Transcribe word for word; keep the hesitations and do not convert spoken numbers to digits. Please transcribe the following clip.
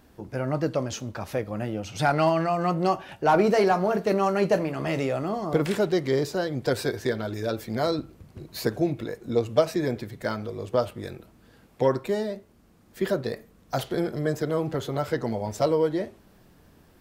Pero no te tomes un café con ellos, o sea, no, no, no, no, la vida y la muerte no, no hay término medio, ¿no? Pero fíjate que esa interseccionalidad al final se cumple, los vas identificando, los vas viendo. ¿Por qué? Fíjate, has mencionado un personaje como Gonzalo Boyé,